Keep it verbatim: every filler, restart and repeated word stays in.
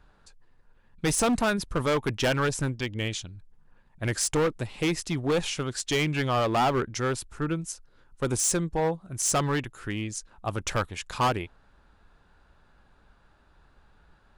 may sometimes provoke a generous indignation, and extort the hasty wish of exchanging our elaborate jurisprudence for the simple and summary decrees of a Turkish Qadi.